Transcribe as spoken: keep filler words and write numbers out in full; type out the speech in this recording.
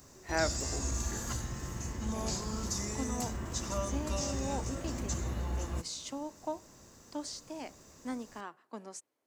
have the Holy Spirit. もうこの聖霊を受けているっていう証拠として何かこの